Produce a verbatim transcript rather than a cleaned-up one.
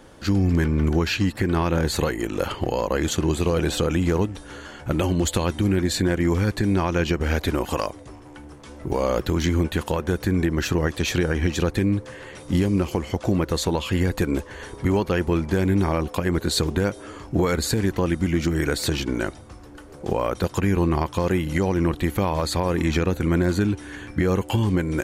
هجوم وشيك على إسرائيل، ورئيس الوزراء الإسرائيلي يرد أنهم مستعدون لسيناريوهات على جبهات أخرى. وتوجيه انتقادات لمشروع تشريع هجرة يمنح الحكومة صلاحيات بوضع بلدان على القائمة السوداء وإرسال طالبي اللجوء إلى السجن. وتقرير عقاري يعلن ارتفاع أسعار إيجارات المنازل بأرقام